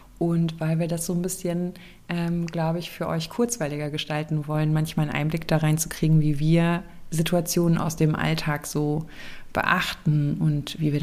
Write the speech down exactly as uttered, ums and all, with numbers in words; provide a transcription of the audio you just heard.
Und weil wir das so ein bisschen, ähm, glaube ich, für euch kurzweiliger gestalten wollen, manchmal einen Einblick da reinzukriegen, wie wir Situationen aus dem Alltag so beachten und wie wir